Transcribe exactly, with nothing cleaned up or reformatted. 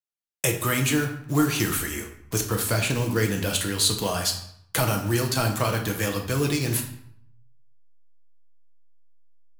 At Grainger, we're here for you with professional-grade industrial supplies. Count on real-time product availability and